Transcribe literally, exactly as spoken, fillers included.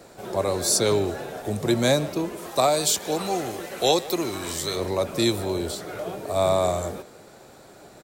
para o seu cumprimento, tais como outros relativos a